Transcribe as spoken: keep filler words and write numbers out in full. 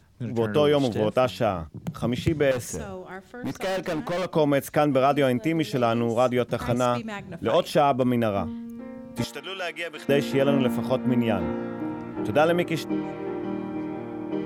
באותו יום ובאותה שעה, חמישי בעשר. נתקהל כאן כל הקומץ, כאן ברדיו האינטימי שלנו, רדיו תחנה, לעוד שעה במנהרה. תשתדלו להגיע בכדי שיהיה לנו לפחות מניין. תודה למיקי.